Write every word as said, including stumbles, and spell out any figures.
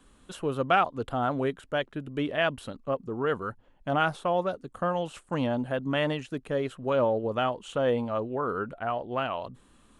This was about the time we expected to be absent up the river, and I saw that the Colonel's friend had managed the case well without saying a word out loud.